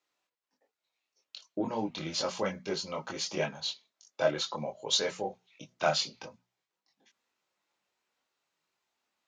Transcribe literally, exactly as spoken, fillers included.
Uno utiliza fuentes no cristianas, tales como Josefo y Tácito.